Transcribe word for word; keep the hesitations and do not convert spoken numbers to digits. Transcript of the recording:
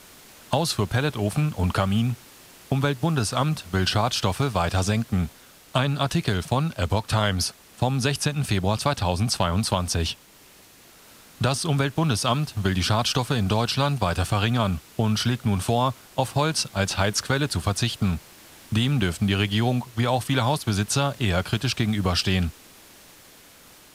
Aus für Pelletofen und Kamin. Umweltbundesamt will Schadstoffe weiter senken. Ein Artikel von Epoch Times vom sechzehnten Februar zweitausendzweiundzwanzig. Das Umweltbundesamt will die Schadstoffe in Deutschland weiter verringern und schlägt nun vor, auf Holz als Heizquelle zu verzichten. Dem dürften die Regierung wie auch viele Hausbesitzer eher kritisch gegenüberstehen.